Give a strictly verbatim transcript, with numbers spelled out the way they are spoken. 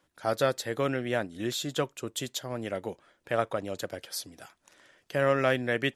가자 재건을 위한 일시적 조치 차원이라고 백악관이 어제 밝혔습니다. 캐롤라인 레빗